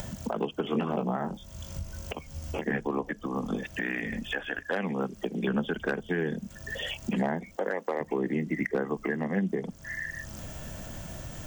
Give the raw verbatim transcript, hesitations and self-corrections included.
a dos personas armadas, que por lo que tú este, se acercaron, tendrían que acercarse más para, para poder identificarlo plenamente.